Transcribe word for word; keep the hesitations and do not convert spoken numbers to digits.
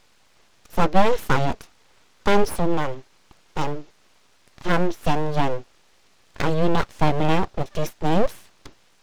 For Bill Fayette, Tan Soo Man, and Tham Sen Yan. Are you not familiar with these names?